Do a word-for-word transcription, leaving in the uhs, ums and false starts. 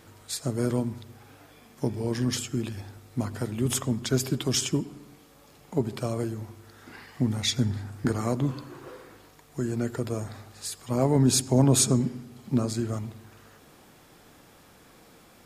sa verom, pobožnošću ili makar ljudskom čestitošću obitavaju u našem gradu, koji je nekada s pravom i s ponosom nazivan